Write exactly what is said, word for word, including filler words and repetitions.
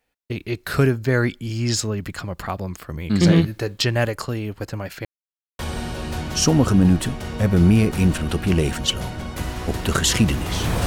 it, it could have very easily become a problem for me. Because mm-hmm. that genetically within my family. Sommige minuten hebben meer invloed op je levensloop, op de geschiedenis.